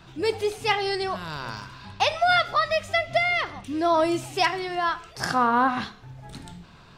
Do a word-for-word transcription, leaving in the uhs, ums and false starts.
Mais t'es sérieux, Léo? ah. Aide-moi à prendre l'extincteur. Non, il est sérieux là. Tra.